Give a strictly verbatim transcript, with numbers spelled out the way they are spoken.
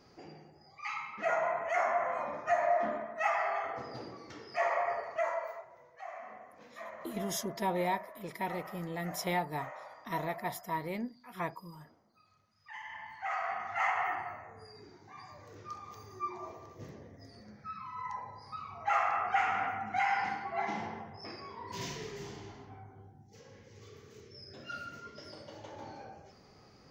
Hiru zutabeak elkarrekin lantzea da arrakastaren gakoa.